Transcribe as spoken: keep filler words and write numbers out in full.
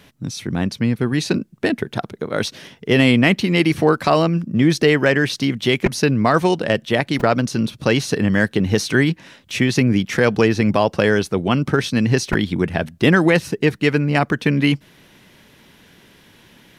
This reminds me of a recent banter topic of ours. In a nineteen eighty-four column, Newsday writer Steve Jacobson marveled at Jackie Robinson's place in American history, choosing the trailblazing ball player as the one person in history he would have dinner with if given the opportunity.